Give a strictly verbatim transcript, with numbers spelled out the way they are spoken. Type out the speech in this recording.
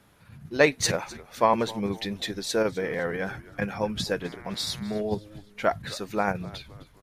Later, farmers moved into the survey area and homesteaded on small tracts of land.